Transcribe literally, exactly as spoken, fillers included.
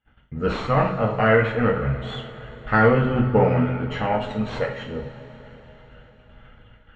The son of Irish immigrants, Powers was born in the Charleston section of